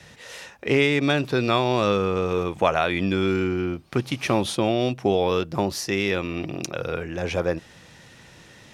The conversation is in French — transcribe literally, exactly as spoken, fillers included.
Et maintenant, euh, voilà, une petite chanson pour danser euh, euh, la javanaise.